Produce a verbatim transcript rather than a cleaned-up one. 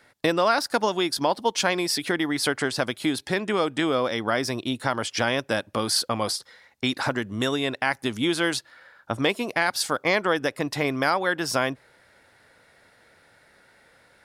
In the last couple of weeks, multiple Chinese security researchers have accused Pinduoduo, a rising e-commerce giant that boasts almost eight hundred million active users, of making apps for Android that contain malware designed